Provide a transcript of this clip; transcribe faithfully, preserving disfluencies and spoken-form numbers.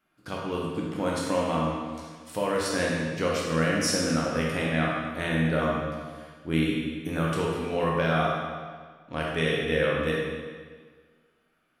A couple of good points from um, Forrest and Josh Moran's seminar. They came out and um, we, you know, talking more about like their their their